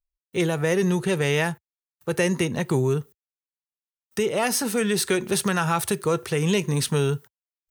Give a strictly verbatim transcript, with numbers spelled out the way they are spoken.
eller hvad det nu kan være, hvordan den er gået. Det er selvfølgelig skønt, hvis man har haft et godt planlægningsmøde,